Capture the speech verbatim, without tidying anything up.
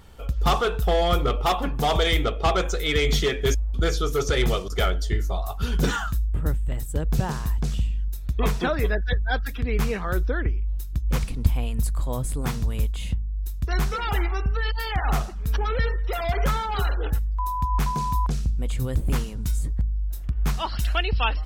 puppet porn, the puppet vomiting, the puppets eating shit. This this was the scene what was going too far. Professor Badge. I'll tell you, that's a, that's a Canadian Hard thirty. It contains coarse language. They're not even there! What is going on? Mature themes. Oh, twenty-five